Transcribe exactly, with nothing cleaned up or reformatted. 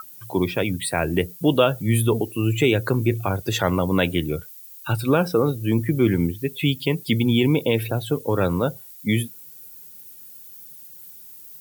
kuruşa yükseldi. Bu da yüzde otuz üçe yakın bir artış anlamına geliyor. Hatırlarsanız dünkü bölümümüzde TÜİK'in iki bin yirmi enflasyon oranını yüzde